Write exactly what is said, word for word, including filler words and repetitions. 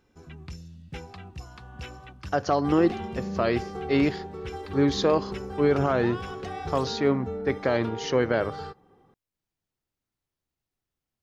Atalnwyd effaith eich liwsoch hwyrhau calsiwm degain sioe ferch.